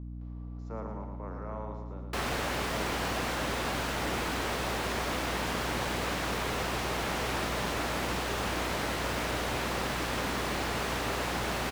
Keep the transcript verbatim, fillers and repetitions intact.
Сарма, пожалуйста.